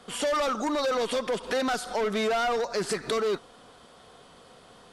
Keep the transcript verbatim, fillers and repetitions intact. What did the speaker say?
Solo algunos de los otros temas olvidados, el sector